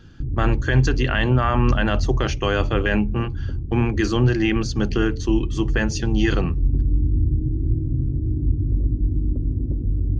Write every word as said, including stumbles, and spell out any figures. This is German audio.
Man könnte die Einnahmen einer Zuckersteuer verwenden, um gesunde Lebensmittel zu subventionieren.